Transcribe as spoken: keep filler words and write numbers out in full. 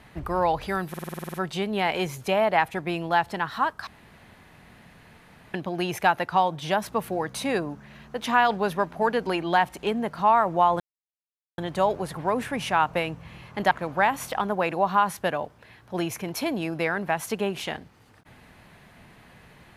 A girl here in Virginia is dead after being left in a hot car. Police got the call just before two. The child was reportedly left in the car while an adult was grocery shopping and got arrested on the way to a hospital. Police continue their investigation.